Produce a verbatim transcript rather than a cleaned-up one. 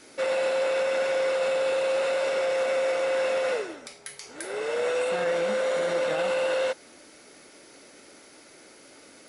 Sorry, here we go.